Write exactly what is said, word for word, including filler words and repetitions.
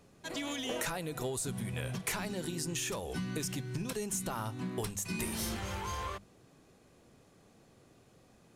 Juli. Keine große Bühne, keine Riesenshow. Es gibt nur den Star und dich.